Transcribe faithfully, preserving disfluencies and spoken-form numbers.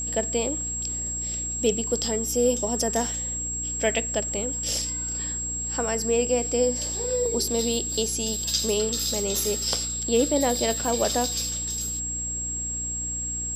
करते हैं, बेबी को ठंड से बहुत ज़्यादा प्रोटेक्ट करते हैं। हम अजमेर गए थे, उसमें भी एसी में मैंने इसे यही पहना के रखा हुआ था।